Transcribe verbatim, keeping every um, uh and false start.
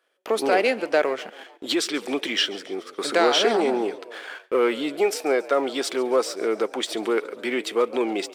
Просто нет. Аренда дороже. Если внутри Шенгенского соглашения, да, да. Нет. Единственное, там, если у вас, допустим, вы берете в одном месте